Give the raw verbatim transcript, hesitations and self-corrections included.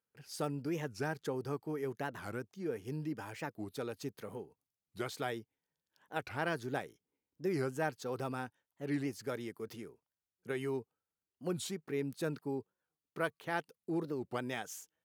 सन् दुई हजार चौधको एउटा भारतीय हिन्दी भाषाको चलचित्र हो जसलाई अठार जुलाई दुई हजार चौधमा रिलिज गरिएको थियो र यो मुन्शी प्रेमचन्दको प्रख्यात उर्दू उपन्यास